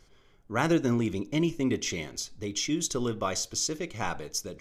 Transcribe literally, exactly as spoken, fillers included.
Rather than leaving anything to chance, they choose to live by specific habits that